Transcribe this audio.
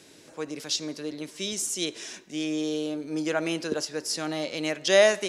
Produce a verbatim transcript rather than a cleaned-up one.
poi di rifacimento degli infissi, di miglioramento della situazione energetica.